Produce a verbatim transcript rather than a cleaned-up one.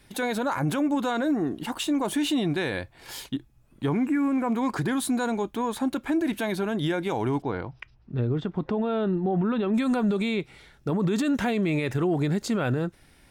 입장에서는 안정보다는 혁신과 쇄신인데 염기훈 감독을 그대로 쓴다는 것도 선뜻 팬들 입장에서는 이해하기 어려울 거예요. 네, 그렇죠. 보통은 뭐 물론 염기훈 감독이 너무 늦은 타이밍에 들어오긴 했지만은